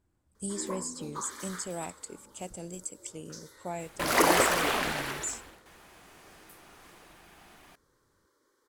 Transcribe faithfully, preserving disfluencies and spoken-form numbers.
These residues interact with catalytically required diazonic ions.